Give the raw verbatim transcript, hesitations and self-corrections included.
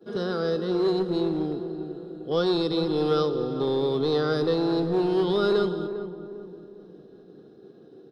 عليهم غير المغضوب عليهم ولا